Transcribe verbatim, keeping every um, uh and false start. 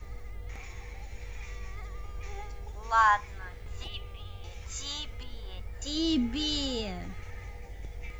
Ладно, тебе, тебе, тебе.